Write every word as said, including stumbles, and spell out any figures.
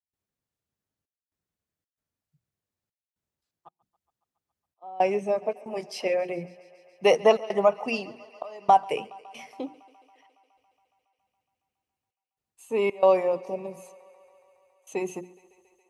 Ay, esa me parece muy chévere. De, del Rayo McQueen o de Mate. Sí, obvio, tienes. Sí, sí.